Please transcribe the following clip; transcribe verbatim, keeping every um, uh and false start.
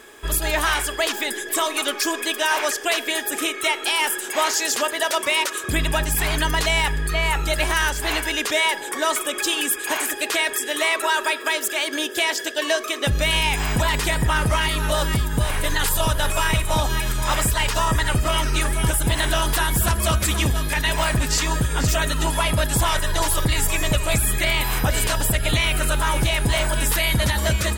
Your heart's a raving. Tell you the truth, nigga, I was craving to hit that ass. Rushes rubbing up my back. Pretty body sitting on my lap. lap. Getting high is really, really bad. Lost the keys. Had to take a cab to the lab while I write rhymes, getting me cash. Took a look in the bag where I kept my rhyme book. Then I saw the Bible. I was like, oh man, I wronged you. Cause it's been a long time since I've talked to you. Can I work with you? I'm trying to do right, but it's hard to do. So please give me the grace to stand. Or just stop a second land. Cause I'm out here playing with the sand. And I looked at